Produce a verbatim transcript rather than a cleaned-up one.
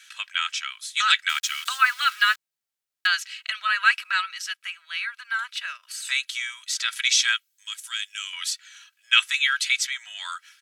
Pub nachos. You uh, like nachos. Oh, I love nachos. And what I like about them is that they layer the nachos. Thank you, Stephanie Shemp, my friend, knows nothing irritates me more